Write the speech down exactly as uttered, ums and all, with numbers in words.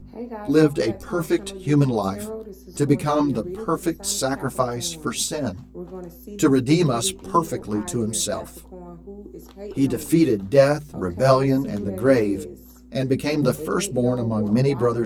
lived a perfect human life to become the perfect sacrifice for sin, to redeem us perfectly to himself. He defeated death, rebellion, and the grave, and became the firstborn among many brothers